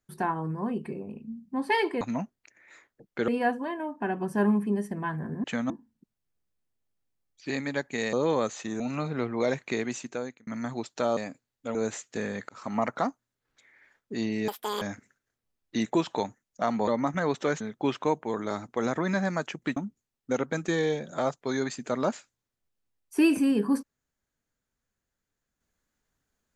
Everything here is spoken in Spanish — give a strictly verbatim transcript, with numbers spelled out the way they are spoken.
gustado, ¿no? Y que, no sé, que ¿no? Pero digas, bueno, para pasar un fin de semana, ¿no? yo no. Sí, mira que todo ha sido uno de los lugares que he visitado y que me ha gustado, eh, este, Cajamarca y, este, y Cusco, ambos. Lo más me gustó es el Cusco por la, por las ruinas de Machu Picchu. ¿De repente has podido visitarlas? Sí, sí, justo